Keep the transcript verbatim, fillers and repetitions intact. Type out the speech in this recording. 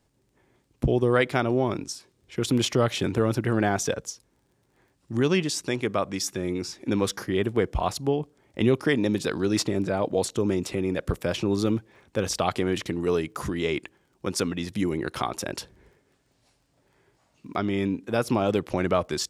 Pull the right kind of ones. Show some destruction. Throw in some different assets. Really just think about these things in the most creative way possible, and you'll create an image that really stands out while still maintaining that professionalism that a stock image can really create when somebody's viewing your content. I mean, that's my other point about this